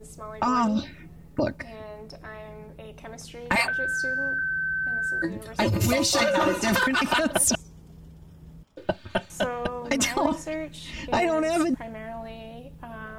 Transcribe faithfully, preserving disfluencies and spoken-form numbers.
Smaller body. Oh, look. And I'm a chemistry I, graduate student, and this is the University I of wish I had a different answer. So I my don't, research is I don't have a primarily